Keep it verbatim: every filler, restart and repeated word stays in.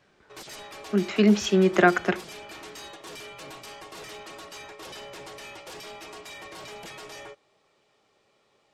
мультфильм синий трактор